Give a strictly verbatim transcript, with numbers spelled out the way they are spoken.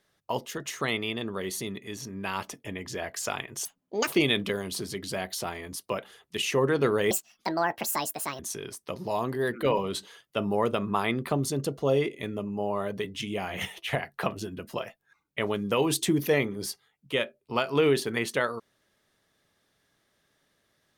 Ultra training and racing is not an exact science. Nothing endurance is exact science, but the shorter the race the more precise the science is. The longer it goes, the more the mind comes into play and the more the G I tract comes into play. And when those two things get let loose and they start